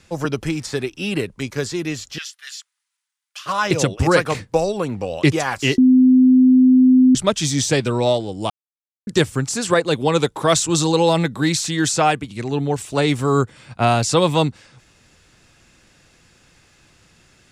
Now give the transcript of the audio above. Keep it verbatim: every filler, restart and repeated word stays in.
over the pizza to eat it because it is just this pile. It's a brick. It's like a bowling ball. It's, yes. It, as much as you say they're all alike, differences, right? Like one of the crusts was a little on the greasier side, but you get a little more flavor. Uh, some of them